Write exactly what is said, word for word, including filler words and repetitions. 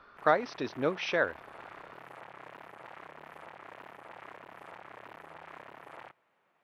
Christ is no sheriff.